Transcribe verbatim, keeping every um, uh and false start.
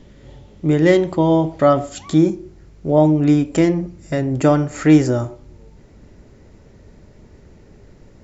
Milenko Prvacki Wong Lin Ken and John Fraser